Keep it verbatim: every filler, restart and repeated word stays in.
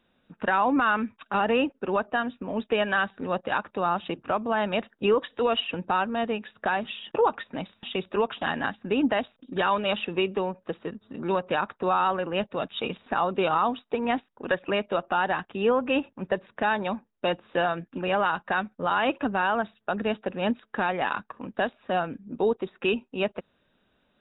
traumām arī, protams, mūsdienās ļoti aktuāli šī problēma ir ilgstošs un pārmērīgs skaišs troksnis. Šīs trokšņainās vides jauniešu vidū tas ir ļoti aktuāli lietot šīs audio austiņas, kuras lieto pārāk ilgi, un tad skaņu pēc um, lielāka laika vēlas pagriezt ar vien skaļāk, un tas um, būtiski ietekmē